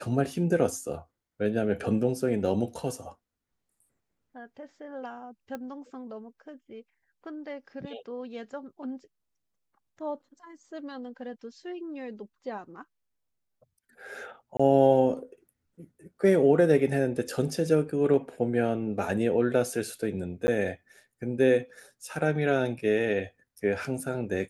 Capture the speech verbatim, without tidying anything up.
정말 힘들었어. 왜냐하면 변동성이 너무 커서. 아, 테슬라 변동성 너무 크지. 근데 그래도 예전 언제부터 투자했으면은 그래도 수익률 높지 않아? 어, 꽤 오래되긴 했는데 전체적으로 보면 많이 올랐을 수도 있는데 근데 사람이라는 게 그 항상 내